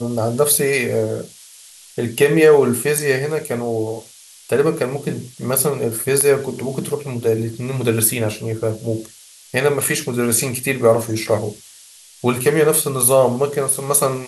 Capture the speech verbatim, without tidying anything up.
أنا عن نفسي آه، الكيمياء والفيزياء هنا كانوا تقريبا، كان ممكن مثلا الفيزياء كنت ممكن تروح لاتنين مدرسين عشان يفهموك. هنا مفيش مدرسين كتير بيعرفوا يشرحوا. والكيمياء نفس النظام، ممكن مثلا